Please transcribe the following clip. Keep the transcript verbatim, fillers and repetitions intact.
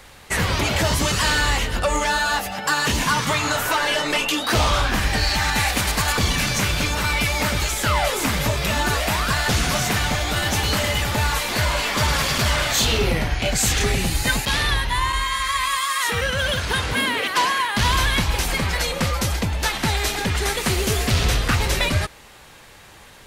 Because when I arrive, I, I'll bring the fire, make you come alive. I can take you higher what the souls forgot. I must not remind you, let it rock, let it rock, let it cheer, extreme.